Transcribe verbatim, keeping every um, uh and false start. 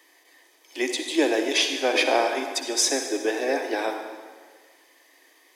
Il étudie à la Yeshiva Shaharit Yosef de Be'er Ya'arim.